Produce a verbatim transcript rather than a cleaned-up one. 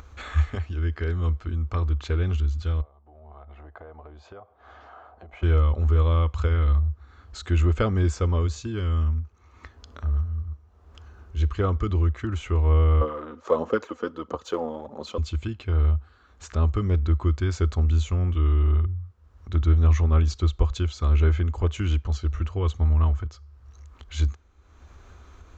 Il y avait quand même un peu une part de challenge de se dire bon, euh, je vais quand même réussir. Et puis euh, on verra après euh, ce que je veux faire, mais ça m'a aussi. Euh, euh, j'ai pris un peu de recul sur. Enfin, euh, en fait, le fait de partir en, en scientifique, euh, c'était un peu mettre de côté cette ambition de, de devenir journaliste sportif. Ça, j'avais fait une croix dessus, j'y pensais plus trop à ce moment-là, en fait. J'ai